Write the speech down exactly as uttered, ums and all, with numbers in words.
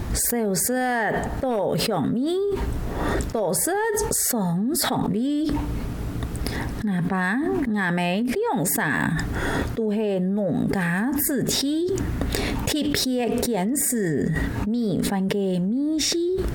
小食多香味，大食双重味。我爸我妹两啥都是农家子弟，特别坚持米饭的米线。